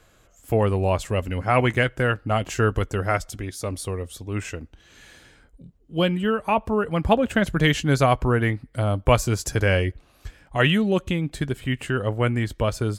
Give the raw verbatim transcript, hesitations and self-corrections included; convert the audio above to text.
for the lost revenue. How we get there, not sure, but there has to be some sort of solution. When you're operate, when public transportation is operating uh, buses today, are you looking to the future of when these buses